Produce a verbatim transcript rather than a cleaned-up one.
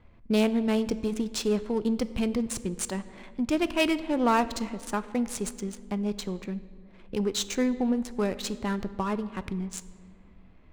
Nan remained a busy, cheerful, independent spinster, and dedicated her life to her suffering sisters and their children, in which true woman's work she found abiding happiness.